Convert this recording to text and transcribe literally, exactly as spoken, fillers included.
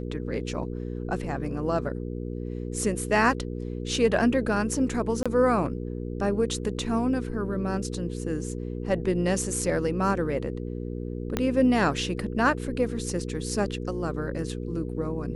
Rachel of having a lover. Since that, she had undergone some troubles of her own, by which the tone of her remonstrances had been necessarily moderated. But even now she could not forgive her sister such a lover as Luke Rowan.